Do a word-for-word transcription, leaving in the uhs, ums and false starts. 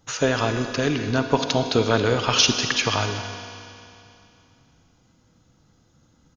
confère à l'hôtel une importante valeur architecturale.